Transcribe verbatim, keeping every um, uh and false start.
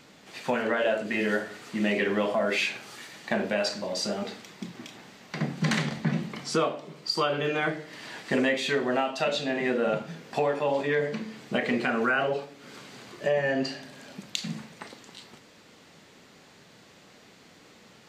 If you point it right at the beater, you may get a real harsh kind of basketball sound. So, slide it in there. Gonna make sure we're not touching any of the porthole here. That can kind of rattle. And